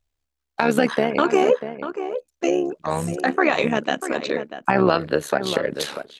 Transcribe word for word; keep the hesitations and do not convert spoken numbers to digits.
I was like, thanks. Okay, okay, thanks. Um, I forgot you had that sweatshirt. I love this sweatshirt.